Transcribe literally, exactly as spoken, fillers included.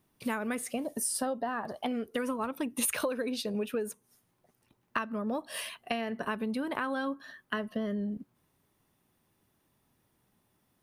now, and my skin is so bad, and there was a lot of like discoloration, which was abnormal. And but I've been doing aloe. I've been